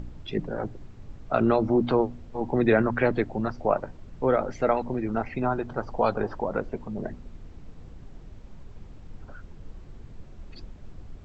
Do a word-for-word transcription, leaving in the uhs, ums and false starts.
eccetera, hanno avuto, come dire, hanno creato ecco, una squadra. Ora sarà come dire, una finale tra squadra e squadra, secondo me.